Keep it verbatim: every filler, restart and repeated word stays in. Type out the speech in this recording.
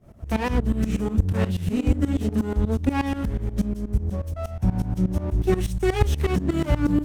Tudo junto as vidas do lugar que os teus cabelos